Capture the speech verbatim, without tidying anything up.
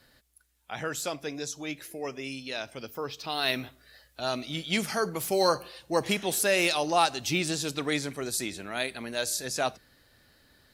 I heard something this week for the uh, for the first time. Um, you, you've heard before where people say a lot that Jesus is the reason for the season, right? I mean, that's it's out there.